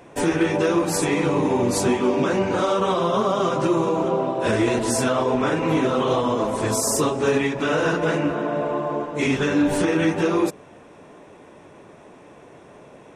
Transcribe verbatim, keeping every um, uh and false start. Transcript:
فردوس يوصل من أرادوا، أيجزع من يرى في الصبر بابا إلى الفردوس.